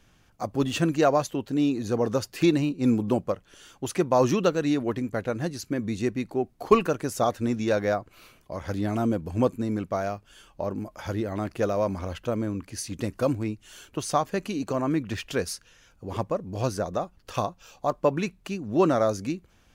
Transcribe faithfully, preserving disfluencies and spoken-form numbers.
Opposition की आवाज़ तो उतनी ज़बरदस्त थी नहीं इन मुद्दों पर। उसके बावजूद अगर ये वोटिंग पैटर्न है जिसमें बीजेपी को खुल करके साथ नहीं दिया गया और हरियाणा में बहुमत नहीं मिल पाया और हरियाणा के अलावा महाराष्ट्र में उनकी सीटें कम हुई, तो साफ है कि इकोनॉमिक डिस्ट्रेस वहाँ पर बहुत ज़्यादा था और पब्लिक की वो नाराज़गी